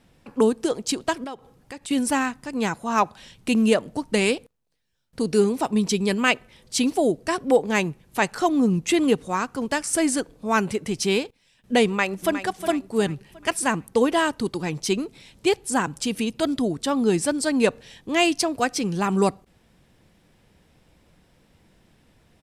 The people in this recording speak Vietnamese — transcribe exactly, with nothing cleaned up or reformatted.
Đối tượng chịu tác động, các chuyên gia, các nhà khoa học, kinh nghiệm quốc tế. Thủ tướng Phạm Minh Chính nhấn mạnh, Chính phủ, các bộ ngành phải không ngừng chuyên nghiệp hóa công tác xây dựng, hoàn thiện thể chế, đẩy mạnh phân cấp phân quyền, cắt giảm tối đa thủ tục hành chính, tiết giảm chi phí tuân thủ cho người dân doanh nghiệp ngay trong quá trình làm luật.